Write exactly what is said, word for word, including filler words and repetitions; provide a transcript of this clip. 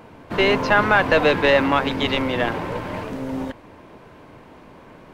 چند مرتبه به ماهیگیری میرم.